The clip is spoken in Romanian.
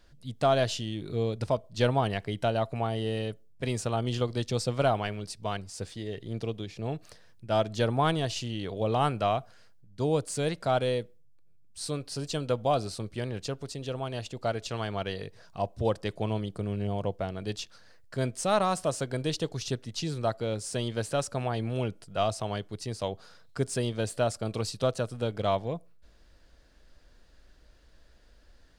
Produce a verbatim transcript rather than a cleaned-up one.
Italia și, de fapt, Germania, că Italia acum e prinsă la mijloc, deci o să vrea mai mulți bani să fie introduși, nu? Dar Germania și Olanda, două țări care sunt, să zicem, de bază, sunt pionieri. Cel puțin Germania știu că are cel mai mare aport economic în Uniunea Europeană. Deci, când țara asta se gândește cu scepticism dacă să investească mai mult, da, sau mai puțin, sau cât să investească într-o situație atât de gravă,